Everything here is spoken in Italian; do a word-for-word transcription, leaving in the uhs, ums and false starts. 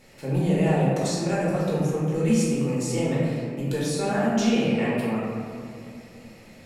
Famiglia reale può sembrare a volte un folcloristico insieme di personaggi e anche una